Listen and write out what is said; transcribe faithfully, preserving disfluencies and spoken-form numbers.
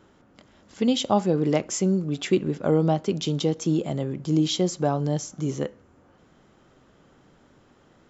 finish off your relaxing retreat with aromatic ginger tea and A delicious wellness dessert